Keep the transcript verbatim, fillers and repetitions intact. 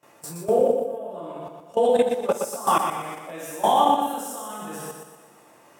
There's no problem holding to a sign as long as the sign does